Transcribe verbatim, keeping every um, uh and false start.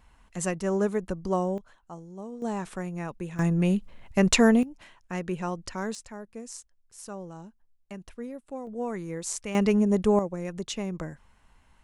As I delivered the blow, a low laugh rang out behind me, and turning, I beheld Tars Tarkas, Sola, and three or four warriors standing in the doorway of the chamber.